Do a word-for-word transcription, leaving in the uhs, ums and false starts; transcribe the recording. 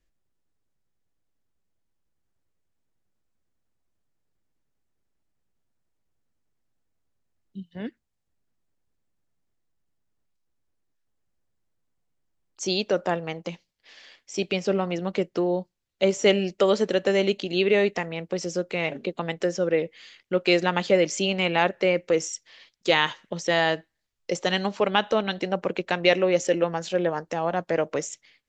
Ujú. Sí, totalmente. Sí, pienso lo mismo que tú. Es el, todo se trata del equilibrio y también pues eso que, que comentas sobre lo que es la magia del cine, el arte, pues ya, o sea, están en un formato, no entiendo por qué cambiarlo y hacerlo más relevante ahora, pero pues